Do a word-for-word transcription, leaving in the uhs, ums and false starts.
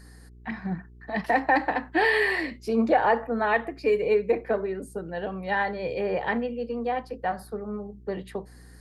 Çünkü aklın artık şeyde evde kalıyor sanırım. Yani e, annelerin gerçekten sorumlulukları çok